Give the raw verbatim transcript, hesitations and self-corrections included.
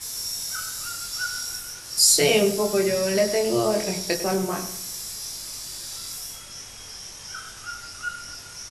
Sí, un poco yo le tengo respeto al mar.